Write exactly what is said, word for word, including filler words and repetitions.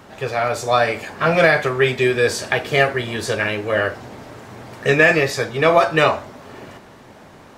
because I was like, I'm going to have to redo this. I can't reuse it anywhere. And then they said, you know what? No.